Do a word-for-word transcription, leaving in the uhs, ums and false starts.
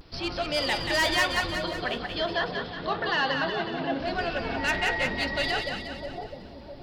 Sí, también la playa, unas fotos preciosas. Cómprala, además, muy buenos reportajes, y aquí estoy yo.